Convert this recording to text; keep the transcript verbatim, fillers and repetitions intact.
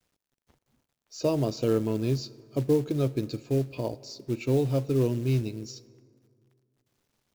Sama ceremonies are broken up into four parts which all have their own meanings.